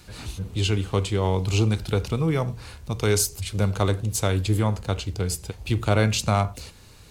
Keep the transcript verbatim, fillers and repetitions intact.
Jeżeli chodzi o drużyny, które trenują, no to jest siódemka Legnica i dziewiątka, czyli to jest piłka ręczna.